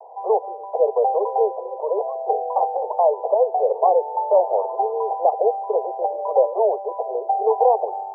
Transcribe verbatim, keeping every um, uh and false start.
Profii sărbătorile Singurețe. Acum ai Kaiser Mare sau Mormini la optsprezece virgulă nouăzeci lei kilogramul.